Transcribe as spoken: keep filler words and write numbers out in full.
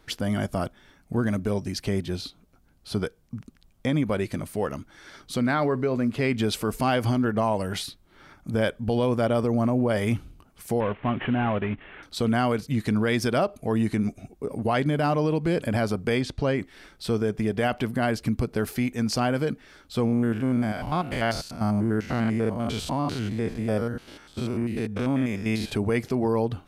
thing. And I thought, we're going to build these cages so that anybody can afford them. So now we're building cages for five hundred dollars that blow that other one away for functionality. So now it's, you can raise it up or you can widen it out a little bit. It has a base plate so that the adaptive guys can put their feet inside of it. So when we were doing that podcast, um, we were trying to get a bunch of sponsors to get together so we could donate these to Wake the World